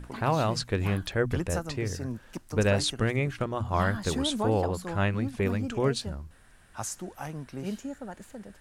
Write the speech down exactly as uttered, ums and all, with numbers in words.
How else could he interpret that tear, but as springing from a heart that was full of kindly feeling towards him?